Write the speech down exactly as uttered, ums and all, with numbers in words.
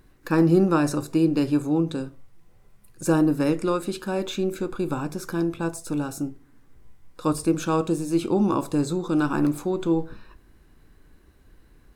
kein Hinweis auf den, der hier wohnte. Seine Weltläufigkeit schien für Privates keinen Platz zu lassen. Trotzdem schaute sie sich um auf der Suche nach einem Foto,